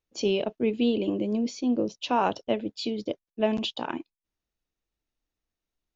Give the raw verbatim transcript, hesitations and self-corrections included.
of revealing the new singles chart every Tuesday at lunchtime.